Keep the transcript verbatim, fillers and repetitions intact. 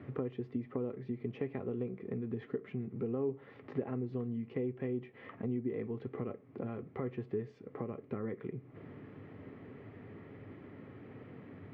to purchase these products, you can check out the link in the description below to the Amazon U K page, and you'll be able to product uh, purchase this product directly.